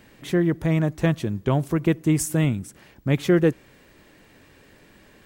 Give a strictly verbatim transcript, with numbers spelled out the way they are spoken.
Make sure you're paying attention. Don't forget these things. Make sure that